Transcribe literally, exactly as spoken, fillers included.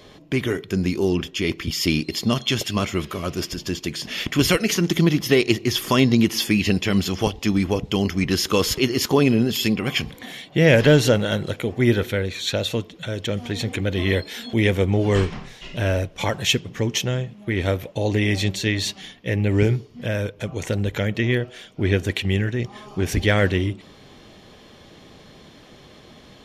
bigger than the old J P C. It's not just a matter of Garda statistics. To a certain extent, the committee today is, is finding its feet in terms of what do we, what don't we discuss. It, it's going in an interesting direction. Yeah, it is. And, and like we had a very successful uh, Joint Policing Committee here. We have a more uh, partnership approach now. We have all the agencies in the room uh, within the county here. We have the community, we have the Gardaí.